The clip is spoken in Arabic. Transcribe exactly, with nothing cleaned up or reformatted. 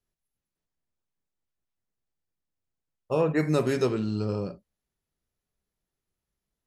اه، جبنه بيضه بال